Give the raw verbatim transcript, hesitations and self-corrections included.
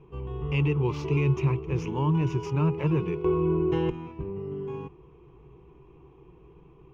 And it will stay intact as long as it's not edited.